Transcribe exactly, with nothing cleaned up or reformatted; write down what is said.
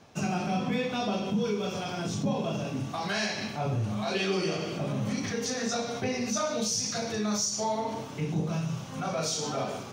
Amen. Amen. Alléluia. Vie chrétienne, ils appellent ça musique à sport. Et coca. N'a pas soda.